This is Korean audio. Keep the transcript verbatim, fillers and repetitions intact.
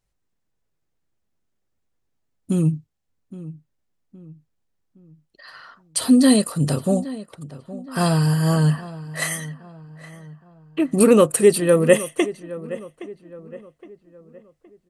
음, 음, 음, 음. 천장에 건다고? 천장에 건다고? 아, 아, 물은 어떻게 주려고 그래? 물은 어떻게 주려고 그래?